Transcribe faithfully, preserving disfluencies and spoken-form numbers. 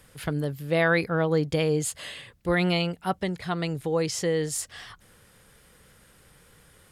from the very early days, bringing up-and-coming voices.